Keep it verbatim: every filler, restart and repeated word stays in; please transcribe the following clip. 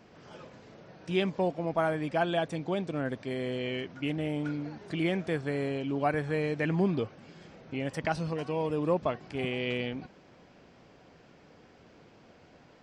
tiempo como para dedicarle a este encuentro en el que vienen clientes de lugares de, del mundo, y en este caso sobre todo de Europa, que